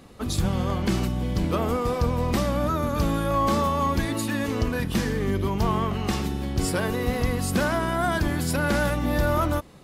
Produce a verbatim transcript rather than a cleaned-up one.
Dağılmıyor içindeki duman, sen istersen